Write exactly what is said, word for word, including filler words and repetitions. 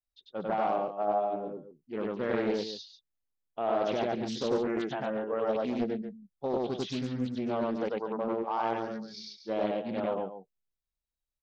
about uh, you know various uh, Japanese soldiers kind of were like even whole platoons being on these like remote islands that you know